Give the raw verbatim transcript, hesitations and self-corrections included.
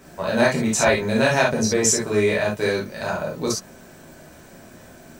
and that can be tightened, and that happens basically at the uh, what's